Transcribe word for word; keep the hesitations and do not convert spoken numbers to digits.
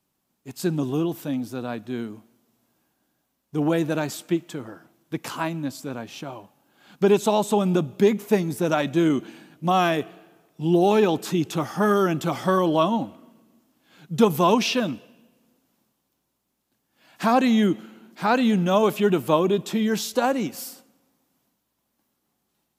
It's in the little things that I do, the way that I speak to her, the kindness that I show. But it's also in the big things that I do, my loyalty to her and to her alone. Devotion. How do you, how do you know if you're devoted to your studies?